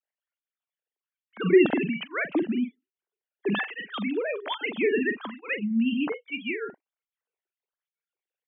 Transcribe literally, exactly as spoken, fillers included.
Nobody's going to be direct with me. They're not going to tell me what I want to hear. They're going to tell me what I need to hear.